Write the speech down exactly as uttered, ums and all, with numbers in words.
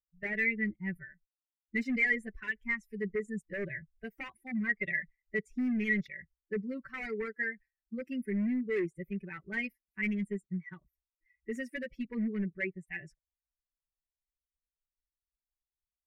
better than ever. Mission Daily is the podcast for the business builder, the thoughtful marketer, the team manager, the blue-collar worker looking for new ways to think about life, finances, and health. This is for the people who want to break the status quo.